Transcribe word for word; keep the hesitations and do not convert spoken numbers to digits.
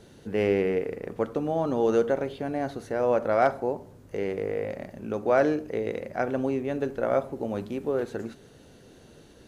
de Puerto Montt o de otras regiones asociados a trabajo, eh, lo cual eh, habla muy bien del trabajo como equipo del servicio.